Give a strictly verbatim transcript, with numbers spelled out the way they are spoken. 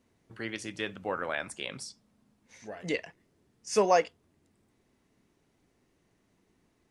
previously did the Borderlands games. Right. Yeah. So, like,